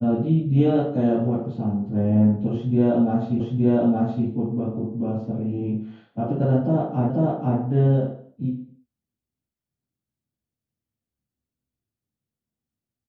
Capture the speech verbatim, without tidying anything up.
Tadi dia kayak buat pesantren, terus dia ngasih dia ngasih khutbah-khutbah sering. Tapi ternyata ada i-